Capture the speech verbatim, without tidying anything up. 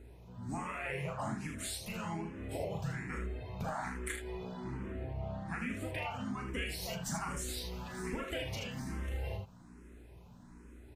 Why are you still holding back? Have you forgotten what they said to us? What they did?